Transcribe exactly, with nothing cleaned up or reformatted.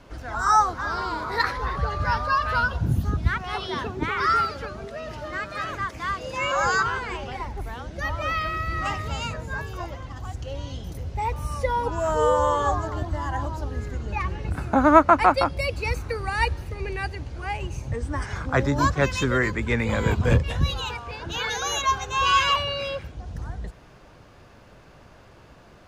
Oh! Not talking about that. Not talking about that. That's so cool. Whoa, look at that. I hope somebody's videotaping. I think they just arrived from another place. Isn't that cool? I didn't catch the very beginning of it, but...